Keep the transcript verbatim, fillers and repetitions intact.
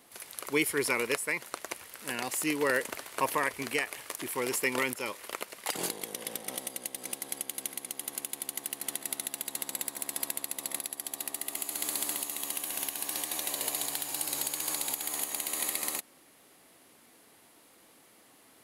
wafers out of this thing, and I'll see where how far I can get before this thing runs out.